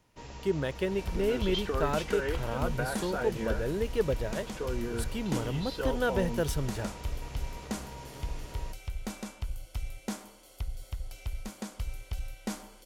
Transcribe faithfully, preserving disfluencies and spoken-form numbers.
कि मैकेनिक ने मेरी कार के खराब हिस्सों को बदलने के बजाय उसकी मरम्मत करना बेहतर समझा।